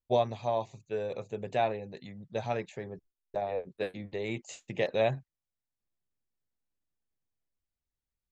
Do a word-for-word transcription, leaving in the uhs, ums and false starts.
one half of the of the medallion that you the Haligtree medallion that you need to get there.